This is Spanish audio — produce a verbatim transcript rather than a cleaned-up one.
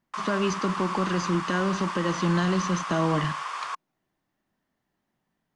Esto ha visto pocos resultados operacionales hasta ahora.